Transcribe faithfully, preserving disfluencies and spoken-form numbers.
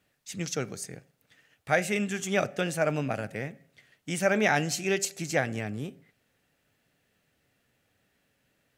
십육 절 보세요. 바리새인들 중에 어떤 사람은 말하되 이 사람이 안식일을 지키지 아니하니